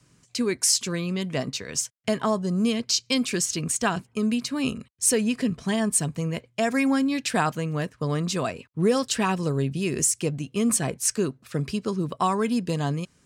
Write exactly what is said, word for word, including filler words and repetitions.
to extreme adventures and all the niche, interesting stuff in between. So you can plan something that everyone you're traveling with will enjoy. Real traveler reviews give the inside scoop from people who've already been on the